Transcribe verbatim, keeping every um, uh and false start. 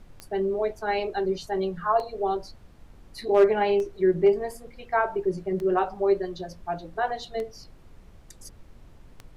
spend more time understanding how you want to organize your business in ClickUp, because you can do a lot more than just project management.